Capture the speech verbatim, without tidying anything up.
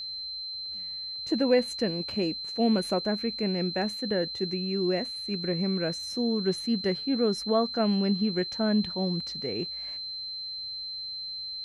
To the Western Cape, former South African ambassador to the U S, Ebrahim Rasool, received a hero's welcome when he returned home today.